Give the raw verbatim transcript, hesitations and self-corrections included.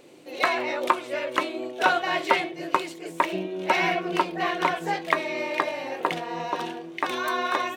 É um jardim, toda a gente diz que sim. É bonita a nossa terra.